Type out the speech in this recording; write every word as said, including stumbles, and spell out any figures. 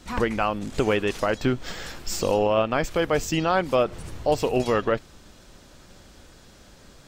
bring down the way they tried to. So uh, nice play by C nine, but also over aggressive.